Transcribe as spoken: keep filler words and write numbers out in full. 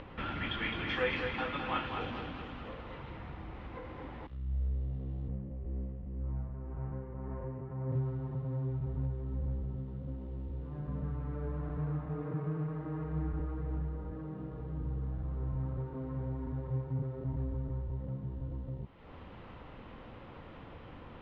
between the train and the platform.